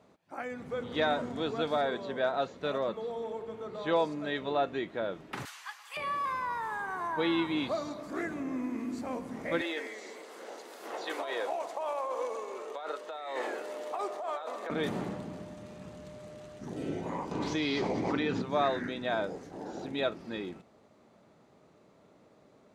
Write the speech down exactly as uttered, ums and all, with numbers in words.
Я вызываю тебя, Астерот, темный владыка. Появись, принц тьмы. Портал открыт. Ты призвал меня, смертный.